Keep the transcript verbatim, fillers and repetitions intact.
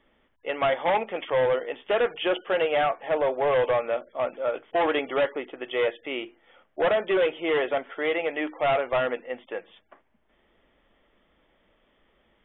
in my home controller, instead of just printing out hello world on the on uh, forwarding directly to the J S P, what I'm doing here is I'm creating a new cloud environment instance.